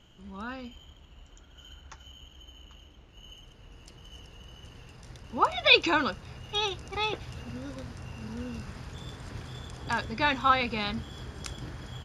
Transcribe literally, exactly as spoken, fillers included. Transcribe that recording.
Why? Why are they going like? Hey, hey. Oh, they're going high again.